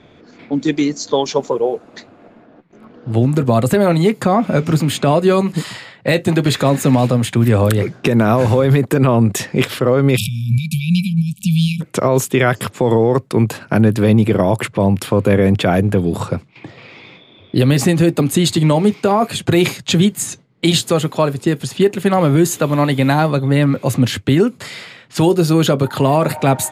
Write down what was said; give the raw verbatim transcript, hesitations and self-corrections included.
Und ich bin jetzt hier schon vor Ort. Wunderbar, das haben wir noch nie gehabt, jemand aus dem Stadion. Edwin, du bist ganz normal da im Studio. Hoi. Genau, hoi miteinander. Ich freue mich nicht weniger motiviert als direkt vor Ort und auch nicht weniger angespannt von dieser entscheidenden Woche. Ja, wir sind heute am Dienstagnachmittag, sprich die Schweiz ist zwar schon qualifiziert für das Viertelfinale, wir wissen aber noch nicht genau, wegen wem was man spielt. So oder so ist aber klar, ich glaube,